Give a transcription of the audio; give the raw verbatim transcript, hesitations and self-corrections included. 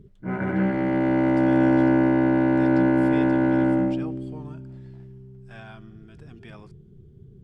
veertien ben ik voor mezelf begonnen. Um, met N P L